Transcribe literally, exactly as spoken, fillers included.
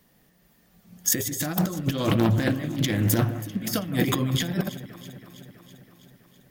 Se si salta un giorno per negligenza, bisogna ricominciare da capo.